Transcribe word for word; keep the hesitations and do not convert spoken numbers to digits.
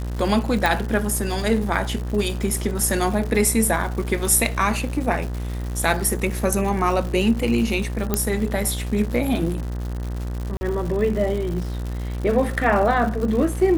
Toma cuidado para você não levar, tipo, itens que você não vai precisar, porque você acha que vai, sabe? Você tem que fazer uma mala bem inteligente para você evitar esse tipo de perrengue. É uma boa ideia isso. Eu vou ficar lá por duas semanas.